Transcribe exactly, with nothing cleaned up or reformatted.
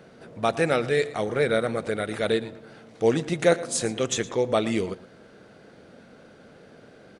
baten alde aurrera eramaten ari garen politikak sendotzeko balio.